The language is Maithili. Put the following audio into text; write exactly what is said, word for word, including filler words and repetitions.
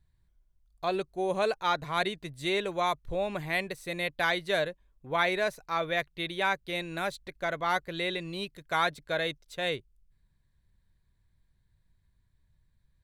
अल्कोहल आधारित जेल वा फोम हैंड सेनेटाइजर वायरस आ बैक्टीरियाकेँ नष्ट करबाक लेल नीक काज करैत छै।